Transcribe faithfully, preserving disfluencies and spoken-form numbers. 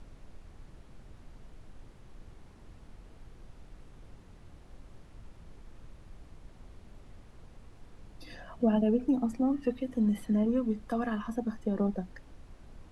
وعجبتني أصلا فكرة إن السيناريو بيتطور على حسب اختياراتك.